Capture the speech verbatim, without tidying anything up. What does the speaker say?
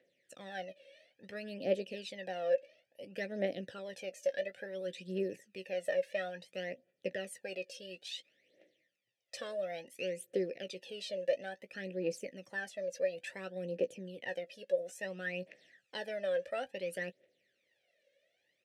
on bringing education about government and politics to underprivileged youth, because I found that the best way to teach tolerance is through education, but not the kind where you sit in the classroom. It's where you travel and you get to meet other people. So my other nonprofit is